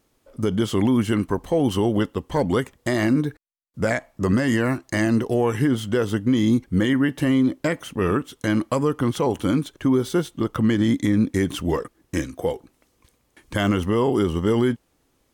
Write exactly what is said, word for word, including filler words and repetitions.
the dissolution proposal with the public, and that the mayor and or his designee may retain experts and other consultants to assist the committee in its work, end quote. Tannersville is a village